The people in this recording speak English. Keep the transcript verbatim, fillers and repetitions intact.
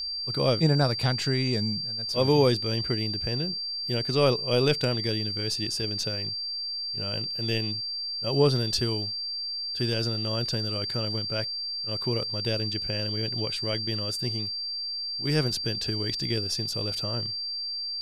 Look, I've, in another country and, and that sort I've of always been pretty independent, you know, because I, I left home to go to university at seventeen, you know, and, and then it wasn't until two thousand nineteen that I kind of went back and I caught up with my dad in Japan and we went and watched rugby, and I was thinking, we haven't spent two weeks together since I left home.